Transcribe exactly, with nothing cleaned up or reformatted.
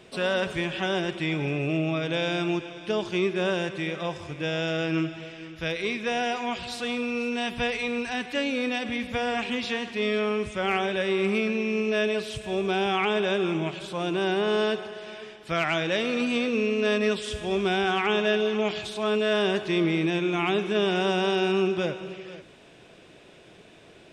سافحات ولا متخذات أخدان فإذا أحصن فإن أتين بفاحشة فعليهن نصف ما على المحصنات فعليهن نصف ما على المحصنات من العذاب